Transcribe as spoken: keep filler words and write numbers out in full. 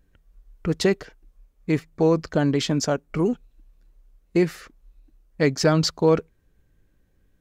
To check if both conditions are true, if exam score